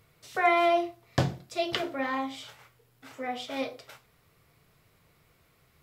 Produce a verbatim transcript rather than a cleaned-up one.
spray. Take your brush, brush it.